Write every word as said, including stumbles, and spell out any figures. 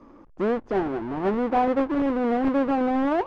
じいちゃんは何台所で飲んでたの？